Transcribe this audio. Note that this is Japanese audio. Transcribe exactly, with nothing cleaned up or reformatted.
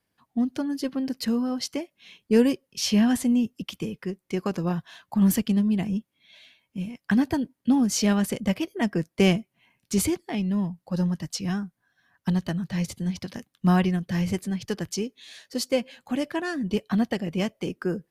本当の自分と調和をして、より幸せに生きていくっていうことは、この先の未来、えー、あなたの幸せだけでなくって、次世代の子供たちや、あなたの大切な人たち、周りの大切な人たち、そしてこれからであなたが出会っていく